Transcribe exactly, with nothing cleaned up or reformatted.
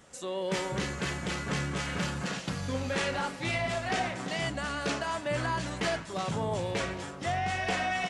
Tú me das fiebre, nena, dame la luz de tu amor. Yeah.